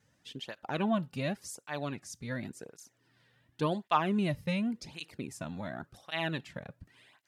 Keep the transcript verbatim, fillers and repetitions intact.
relationship. I don't want gifts. I want experiences. Don't buy me a thing. Take me somewhere. Plan a trip.